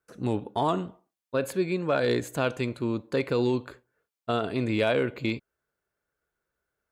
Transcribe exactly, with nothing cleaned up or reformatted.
move on. Let's begin by starting to take a look uh, in the hierarchy.